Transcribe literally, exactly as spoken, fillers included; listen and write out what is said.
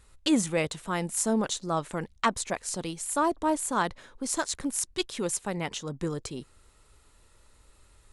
is rare to find so much love for an abstract study side by side with such conspicuous financial ability.